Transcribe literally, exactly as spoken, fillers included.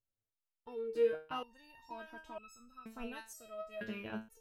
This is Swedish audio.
Om du aldrig har hört talas om det här fallet så råder jag dig att